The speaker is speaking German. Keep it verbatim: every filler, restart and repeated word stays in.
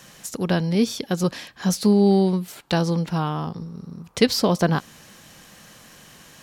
oder nicht? Also hast du da so ein paar Tipps so aus deiner